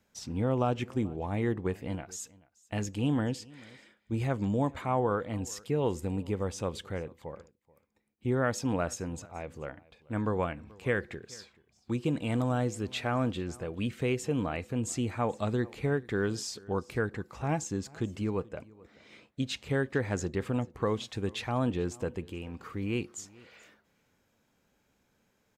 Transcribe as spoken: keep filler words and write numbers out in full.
It's neurologically wired within us. As gamers, we have more power and skills than we give ourselves credit for. Here are some lessons I've learned. Number one, characters. We can analyze the challenges that we face in life and see how other characters or character classes could deal with them. Each character has a different approach to the challenges that the game creates.